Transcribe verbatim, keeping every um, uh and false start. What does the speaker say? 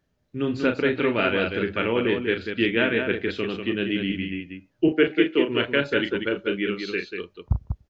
Non saprei trovare altre parole per spiegare perché sono piena di lividi, o perché torno a casa ricoperta di rossetto.